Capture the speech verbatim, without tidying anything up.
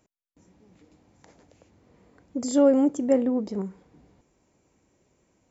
джой мы тебя любим